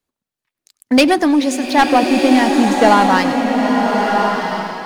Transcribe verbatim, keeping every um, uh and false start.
Dejme tomu, že se třeba platíte nějaké vzdělávání.